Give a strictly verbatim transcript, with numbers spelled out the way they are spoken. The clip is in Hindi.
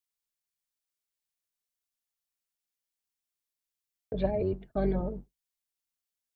राइट, हाँ ना।